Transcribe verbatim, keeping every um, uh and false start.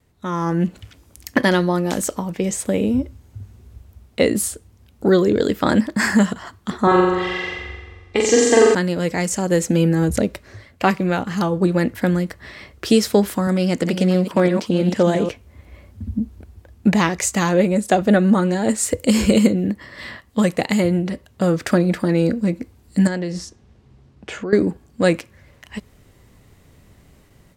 Um, and then Among Us, obviously, is really, really fun. um, it's just so funny. Like, I saw this meme that was, like, talking about how we went from, like, peaceful farming at the beginning of quarantine to, like, backstabbing and stuff in Among Us in, like, the end of twenty twenty. Like, and that is true. Like,